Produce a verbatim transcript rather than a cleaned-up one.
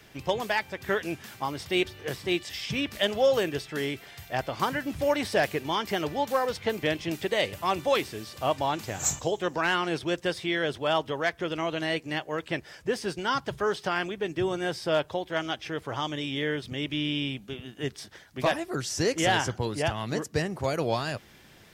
And pulling back the curtain on the state's, uh, state's sheep and wool industry at the one hundred forty-second Montana Wool Growers Convention today on Voices of Montana. Colter Brown is with us here as well, director of the Northern Ag Network. And this is not the first time we've been doing this, uh, Colter. I'm not sure for how many years. Maybe it's we five got, or six, yeah, I suppose, yeah. Tom. It's been quite a while.